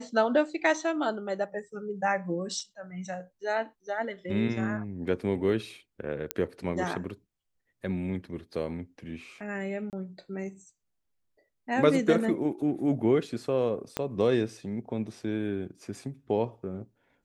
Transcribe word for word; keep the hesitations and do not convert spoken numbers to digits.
não de eu ficar chamando, mas da pessoa me dar gosto também. Já, já, já levei, já, Hum, já tomou gosto? É, pior que tomar gosto é, já. bru- é muito brutal, é muito triste. Ai, é muito, mas é a Mas o vida, pior é que né? o, o, o gosto só, só dói assim quando você, você se importa, né?